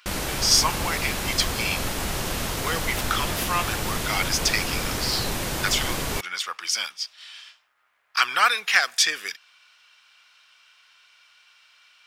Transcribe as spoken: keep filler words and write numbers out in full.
somewhere in between where we've come from and where God is taking us. That's what the wilderness represents. I'm not in captivity.